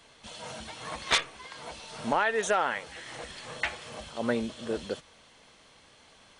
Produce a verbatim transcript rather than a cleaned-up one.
My design. I mean, the, the